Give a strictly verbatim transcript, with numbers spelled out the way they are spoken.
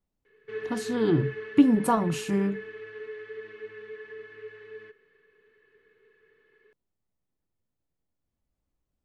他是殡葬师。